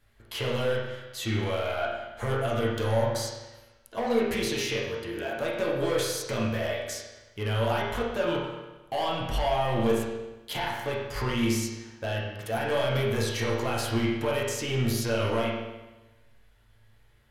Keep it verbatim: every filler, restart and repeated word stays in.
killer to uh, hurt other dogs. Only a piece of shit would do that. Like the worst scumbags. You know, I put them on par with Catholic priests. That I know I made this joke last week, but it seems uh, right